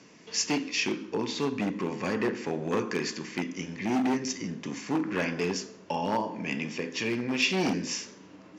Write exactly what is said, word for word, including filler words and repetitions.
Sticks should also be provided for workers to feed ingredients into food grinders or manufacturing machines.